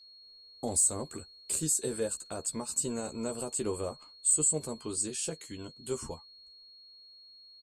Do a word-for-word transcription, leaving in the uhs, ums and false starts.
En simple, Chris Evert et Martina Navrátilová se sont imposées chacune deux fois.